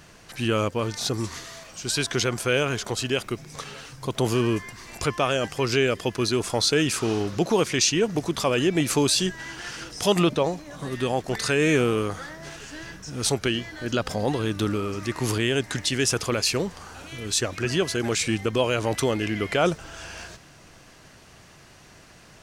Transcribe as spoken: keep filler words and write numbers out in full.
Puis euh, ça me, je sais ce que j'aime faire et je considère que quand on veut préparer un projet à proposer aux Français, il faut beaucoup réfléchir, beaucoup travailler, mais il faut aussi prendre le temps de rencontrer euh, son pays et de l'apprendre et de le découvrir et de cultiver cette relation. Euh, c'est un plaisir, vous savez, moi je suis d'abord et avant tout un élu local.